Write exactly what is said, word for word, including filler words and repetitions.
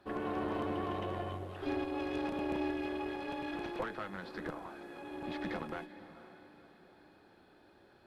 forty-five minutes to go. You should be coming back.